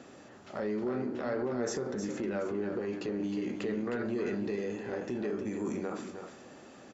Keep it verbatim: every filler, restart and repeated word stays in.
I want I want myself to be fit lah, whereby it can be can run here and there. I think that will be good enough.